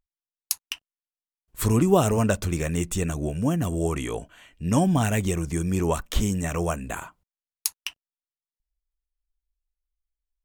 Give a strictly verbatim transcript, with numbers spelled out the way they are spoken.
Bũrũri wa Rwanda tũriganĩtie naguo mwena worĩo no maragia rũthiomi rwa Kenya Rwanda.